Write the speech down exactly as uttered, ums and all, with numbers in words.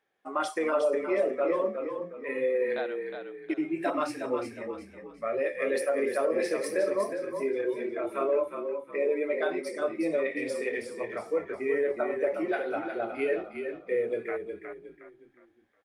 más pegados al pie, al talón, eh, claro, claro, claro. limita más el movimiento, ¿vale? El estabilizador es externo, es decir, el, el calzado de biomecánica no tiene ese, ese contrafuerte, tiene directamente aquí la, la, la piel eh, del calzado.